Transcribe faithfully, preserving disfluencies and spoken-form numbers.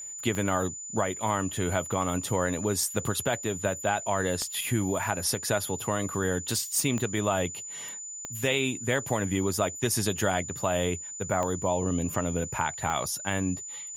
given our right arm to have gone on tour. And it was the perspective that that artist who had a successful touring career just seemed to be like, they, their point of view was like, this is a drag to play the Bowery Ballroom in front of a packed house. And